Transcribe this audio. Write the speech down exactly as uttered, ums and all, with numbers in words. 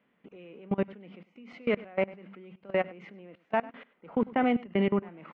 eh, hemos hecho un ejercicio y a través del proyecto de A P S Universal de justamente tener una mejor